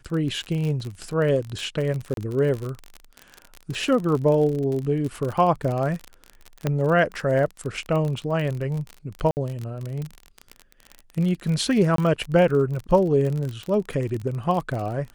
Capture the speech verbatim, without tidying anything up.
Three skeins of thread to stand for the river. The sugar bowl will do for Hawkeye, and the rat trap for Stone's Landing, Napoleon, I mean. And you can see how much better Napoleon is located than Hawkeye,